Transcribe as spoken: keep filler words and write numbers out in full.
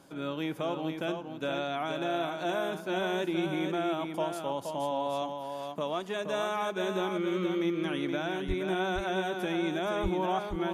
فارتدا على آثارهما قصصا فوجدا عبدا من عبادنا آتيناه رحمة